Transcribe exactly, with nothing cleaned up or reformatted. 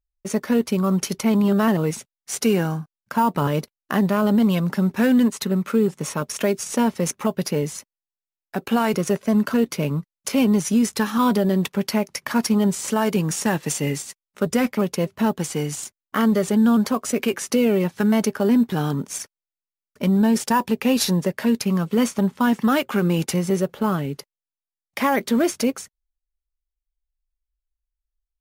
as a coating on titanium alloys, steel, carbide, and aluminium components to improve the substrate's surface properties. Applied as a thin coating, tin is used to harden and protect cutting and sliding surfaces, for decorative purposes, and as a non-toxic exterior for medical implants. In most applications, a coating of less than five micrometers is applied. Characteristics: